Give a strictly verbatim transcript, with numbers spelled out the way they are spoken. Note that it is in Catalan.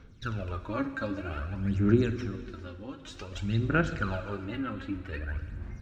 De l'acord caldrà la majoria absoluta de vots dels membres que legalment els integren.